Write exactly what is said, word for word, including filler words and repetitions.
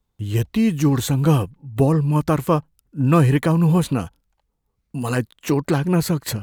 यति जोडसँग बल मतर्फ नहिर्काउनुहोस् न। मलाई चोट लाग्न सक्छ।